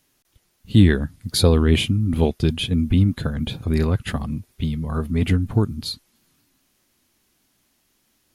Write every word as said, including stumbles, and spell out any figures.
Here, acceleration, voltage, and beam current of the electron beam are of major importance.